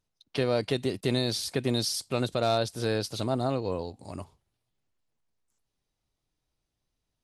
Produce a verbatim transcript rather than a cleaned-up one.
¿Qué, va- qué ti- tienes, qué tienes planes para este, esta semana, algo o, o no?